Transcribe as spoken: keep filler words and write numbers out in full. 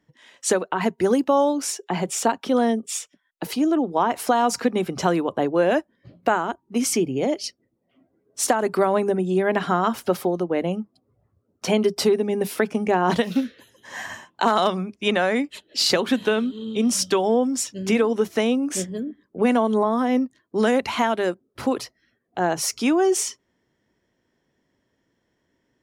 So I had billy balls, I had succulents, a few little white flowers, couldn't even tell you what they were. But this idiot started growing them a year and a half before the wedding, tended to them in the frickin' garden, um, you know, sheltered them in storms, mm-hmm. did all the things, mm-hmm. went online, learnt how to put uh, skewers